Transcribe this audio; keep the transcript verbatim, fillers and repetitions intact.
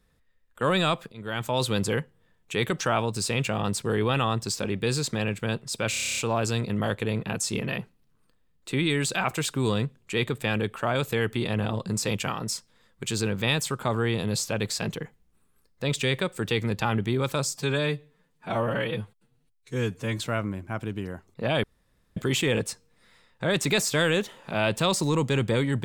Growing up in Grand Falls, Windsor, Jacob traveled to Saint John's, where he went on to study business management, specializing in marketing at C N A. Two years after schooling, Jacob founded Cryotherapy N L in Saint John's, which is an advanced recovery and aesthetic center. Thanks, Jacob, for taking the time to be with us today. How are you? Good. Thanks for having me. Happy to be here. Yeah, I appreciate it. All right, to get started, uh, tell us a little bit about your